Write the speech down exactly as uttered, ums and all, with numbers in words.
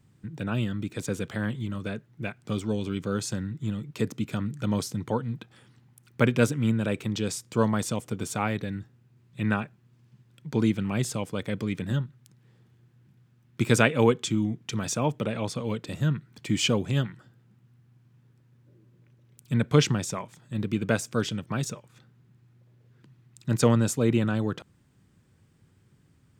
than I am, because as a parent, you know, that, that those roles reverse and, you know, kids become the most important. But it doesn't mean that I can just throw myself to the side and, and not believe in myself like I believe in him. Because I owe it to, to myself, but I also owe it to him, to show him. And to push myself and to be the best version of myself. And so when this lady and I were talking,